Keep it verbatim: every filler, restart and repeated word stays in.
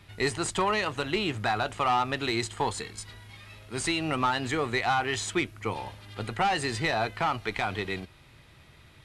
is the story of the leave ballot for our Middle East forces. The scene reminds you of the Irish sweep draw, but the prizes here can't be counted in